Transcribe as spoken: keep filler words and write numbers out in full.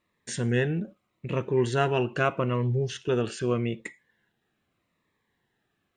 Intensament, recolzava el cap en el muscle del seu amic.